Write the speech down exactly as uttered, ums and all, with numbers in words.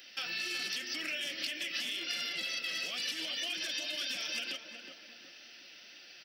Kithure Kindiki wakiwa moja kwa moja na